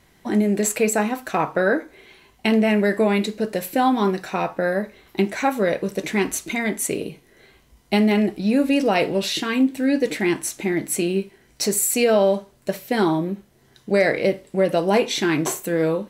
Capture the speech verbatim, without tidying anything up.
And in this case I have copper, and then we're going to put the film on the copper and cover it with the transparency. And then U V light will shine through the transparency to seal the film where it where the light shines through,